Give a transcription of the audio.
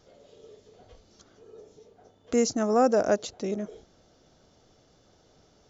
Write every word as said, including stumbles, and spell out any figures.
песня влада а четыре